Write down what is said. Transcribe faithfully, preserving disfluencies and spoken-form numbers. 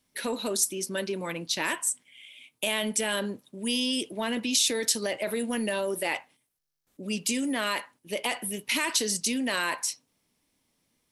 co-host these Monday morning chats. And um, we want to be sure to let everyone know that we do not, the, the patches do not